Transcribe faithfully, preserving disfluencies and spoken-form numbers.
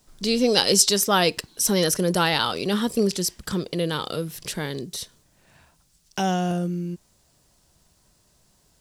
Do you think that it's just like something that's going to die out? You know how things just become in and out of trend? Um,